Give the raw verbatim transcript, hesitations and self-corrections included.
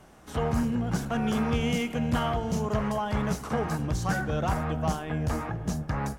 Som yn unig yn nawr ymlaen y cwm y cyber ar dy fair.